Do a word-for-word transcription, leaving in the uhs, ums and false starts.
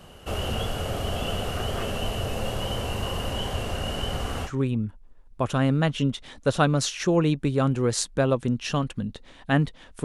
Dream, but I imagined that I must surely be under a spell of enchantment, and for